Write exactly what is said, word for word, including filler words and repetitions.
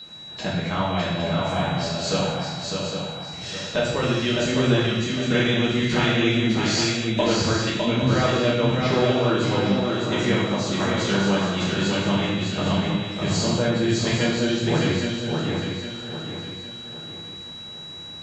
tend to count and count. So, so, so. That's part of the deal too, and then you too, but again, with you trying to use other person, you probably have no control, or is when, if you have a customer, or when you just like coming, just coming. Sometimes they just make sense, they just make sense for you.